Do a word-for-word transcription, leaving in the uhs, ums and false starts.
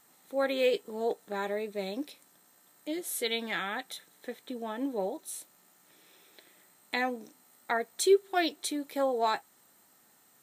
forty-eight volt battery bank is sitting at fifty-one volts, and our two point two kilowatt